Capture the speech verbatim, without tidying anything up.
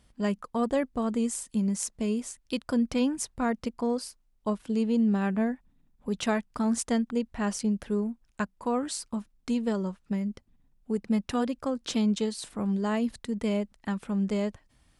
Like other bodies in space, it contains particles of living matter which are constantly passing through a course of development with methodical changes from life to death and from death